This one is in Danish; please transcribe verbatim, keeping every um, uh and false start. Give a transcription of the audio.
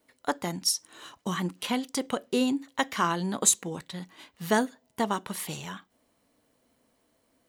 og dans, og han kaldte på en af karlene og spurgte, hvad der var på færde.